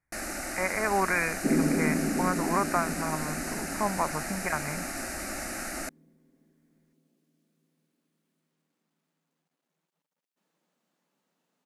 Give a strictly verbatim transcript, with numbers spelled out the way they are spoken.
에에오를 이렇게 보면서 울었다는 사람은 또 처음 봐서 신기하네.